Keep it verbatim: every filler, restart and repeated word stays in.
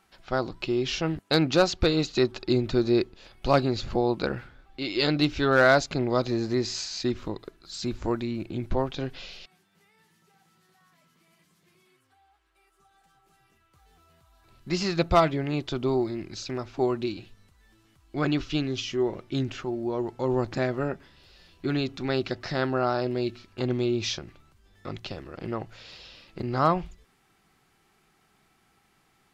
file location, and just paste it into the plugins folder. And if you're asking what is this C four D importer, this is the part you need to do in Cinema four D. When you finish your intro or, or whatever, you need to make a camera and make animation on camera, you know. And now